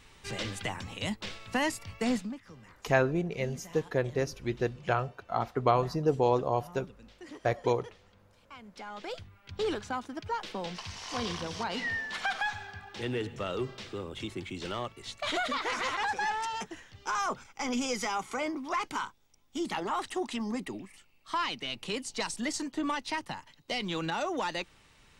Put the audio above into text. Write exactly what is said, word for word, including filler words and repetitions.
Down here. First, there's Calvin ends the contest with a dunk after bouncing the ball off the backboard. And Darby, he looks after the platform when he's awake. Then there's Bo. Oh, she thinks she's an artist. Oh, and here's our friend Rapper. He don't half talking riddles. Hi there, kids. Just listen to my chatter. Then you'll know why the